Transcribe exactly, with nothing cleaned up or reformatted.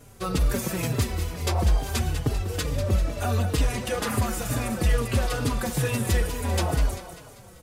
nunca sente. Ela quer que eu lhe faça sentir o que ela nunca sente.